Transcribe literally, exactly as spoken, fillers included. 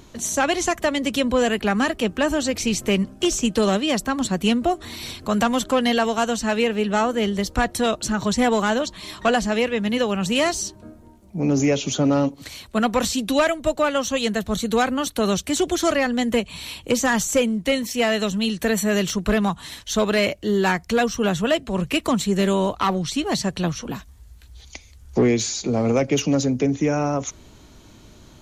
Saber exactamente quién puede reclamar, qué plazos existen y si todavía estamos a tiempo, contamos con el abogado Xavier Bilbao del despacho San José Abogados. Hola Xavier, bienvenido, buenos días. Buenos días, Susana. Bueno, por situar un poco a los oyentes, por situarnos todos, ¿qué supuso realmente esa sentencia de dos mil trece del Supremo sobre la cláusula suela y por qué consideró abusiva esa cláusula? Pues la verdad que es una sentencia